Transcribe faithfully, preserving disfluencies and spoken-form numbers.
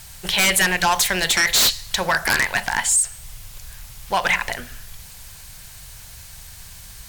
kids and adults from the church to work on it with us, what would happen?